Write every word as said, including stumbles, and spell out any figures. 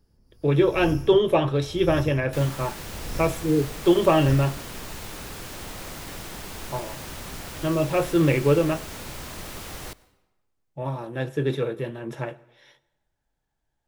我就按东方和西方先来分哈，他是东方人吗？哦，那么他是美国的吗？哇，那这个就有点难猜。